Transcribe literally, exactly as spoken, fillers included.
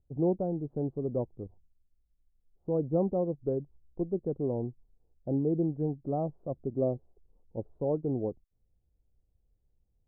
There's no time to send for the doctor. So I jumped out of bed, put the kettle on, and made him drink glass after glass of salt and water.